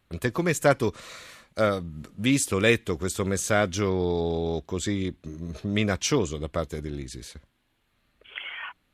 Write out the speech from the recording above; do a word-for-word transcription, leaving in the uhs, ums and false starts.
Come è stato uh, visto, letto questo messaggio così minaccioso da parte dell'ISIS?